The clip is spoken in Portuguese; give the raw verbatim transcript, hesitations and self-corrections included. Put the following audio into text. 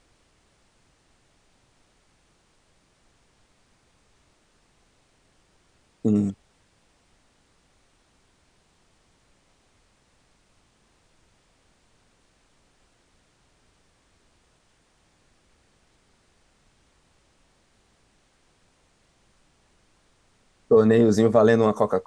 Sim. Torneiozinho valendo uma Coca-Cola.